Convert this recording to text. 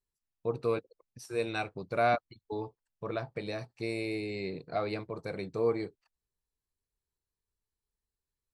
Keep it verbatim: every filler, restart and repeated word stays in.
por todo el tema ese del narcotráfico, por las peleas que habían por territorio.